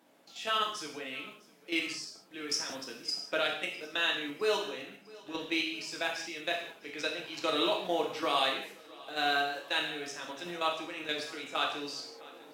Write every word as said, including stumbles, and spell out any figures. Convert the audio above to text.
chance of winning is Lewis Hamilton's, but I think the man who will win will be Sebastian Vettel, because I think he's got a lot more drive uh, than Lewis Hamilton, who after winning those three titles